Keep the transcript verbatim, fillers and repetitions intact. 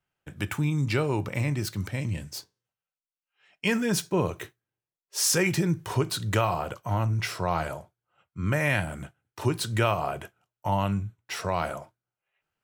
between Job and his companions. In this book, Satan puts God on trial. Man puts God on trial.